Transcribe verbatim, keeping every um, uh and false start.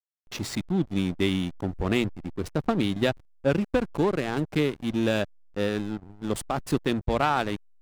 vicissitudini dei componenti di questa famiglia, ripercorre anche il, eh, lo spazio temporale